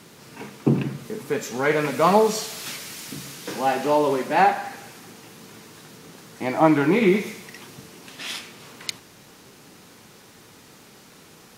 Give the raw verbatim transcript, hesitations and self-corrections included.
It fits right in the gunnels, slides all the way back, and underneath